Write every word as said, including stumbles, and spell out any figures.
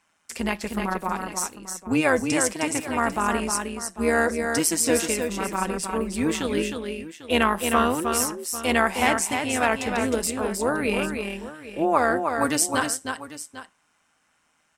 disconnected from our bodies. We are disconnected from our bodies. We are disassociated from our bodies. We're usually in our phones, in our heads, thinking about our to-do list, or worrying, or we're just not